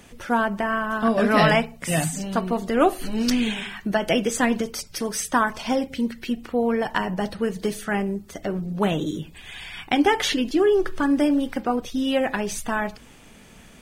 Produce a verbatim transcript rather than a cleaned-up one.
Prada, oh, okay. Rolex, yeah. mm. top of the roof. Mm. But I decided to start helping people, uh, but with different uh, way. And actually, during pandemic, about a year, I started